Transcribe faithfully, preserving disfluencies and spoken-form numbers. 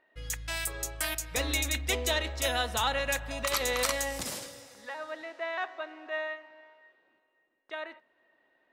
गली विच चर्च हजार रख दे लेवल दे बंदे चर्च